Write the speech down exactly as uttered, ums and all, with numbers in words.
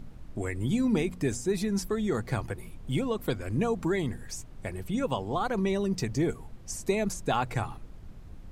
When you make decisions for your company, you look for the no-brainers. And if you have a lot of mailing to do, Stamps dot com